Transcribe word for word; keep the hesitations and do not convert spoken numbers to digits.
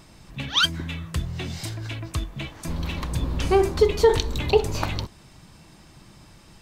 Evet, tut tut. Et.